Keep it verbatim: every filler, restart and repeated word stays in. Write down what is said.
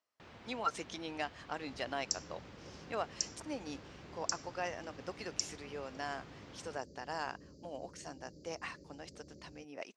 にも責任があるんじゃないかと。要は常にこう憧れなんかドキドキするような人だったら、もう奥さんだって、あ、この人のためにはい